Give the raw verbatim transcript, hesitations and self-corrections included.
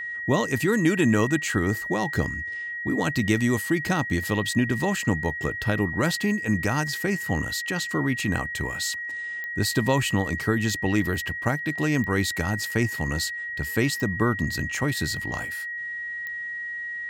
Well, if you're new to Know the Truth, welcome. We want to give you a free copy of Philip's new devotional booklet titled Resting in God's Faithfulness, just for reaching out to us. This devotional encourages believers to practically embrace God's faithfulness to face the burdens and choices of life.